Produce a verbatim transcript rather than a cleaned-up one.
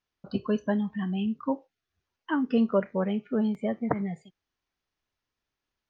gótico hispano-flamenco, aunque incorpora influencias de renacimiento.